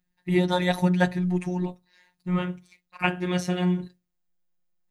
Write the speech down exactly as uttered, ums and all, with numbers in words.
يقدر ياخد لك البطولة. تمام. حد مثلا